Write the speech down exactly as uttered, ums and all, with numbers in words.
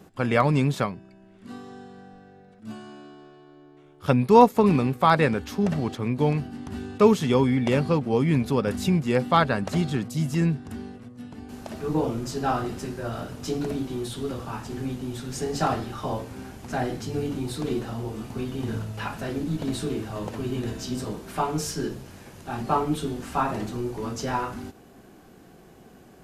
和辽宁省。很多风能发电的初步成功，都是由于联合国运作的清洁发展机制基金。如果我们知道有这个京都议定书的话，京都议定书生效以后，在京都议定书里头，我们规定了它在议定书里头规定了几种方式来帮助发展中国家